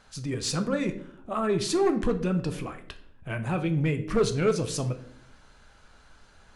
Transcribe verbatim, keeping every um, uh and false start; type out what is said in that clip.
the assembly, I soon put them to flight, and having made prisoners of some